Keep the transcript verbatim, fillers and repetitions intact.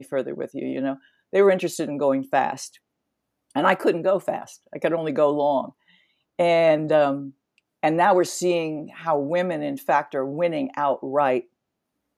further with you. You know, they were interested in going fast, and I couldn't go fast. I could only go long. And, um, and now we're seeing how women, in fact, are winning outright